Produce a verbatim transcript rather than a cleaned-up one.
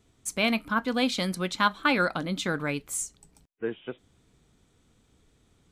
Hispanic populations which have higher uninsured rates. There's just